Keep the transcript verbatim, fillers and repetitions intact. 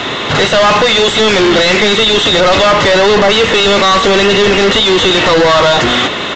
ये सब आपको यूसी में मिल रहे हैं। इनके नीचे यूसी लिख रहा है तो आप कह रहे हो भाई ये फ्री में कहाँ से मिलेंगे जब इनके नीचे यूसी लिखा हुआ आ रहा है।